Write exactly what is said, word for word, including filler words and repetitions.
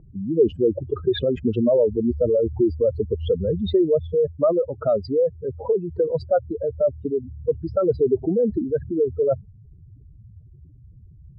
ilość lełku, podkreślaliśmy, że mała obwodnica lełku jest bardzo potrzebna. I dzisiaj właśnie mamy okazję wchodzić w ten ostatni etap, kiedy podpisane są dokumenty i za chwilę to na